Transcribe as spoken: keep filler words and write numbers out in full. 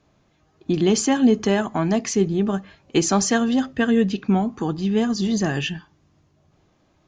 Ils laissèrent les terres en accès libre et s'en servirent périodiquement pour divers usages.